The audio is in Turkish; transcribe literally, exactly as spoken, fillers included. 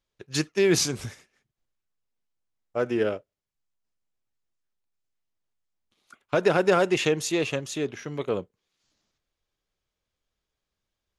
Ciddi misin? Hadi ya. Hadi hadi hadi şemsiye şemsiye düşün bakalım.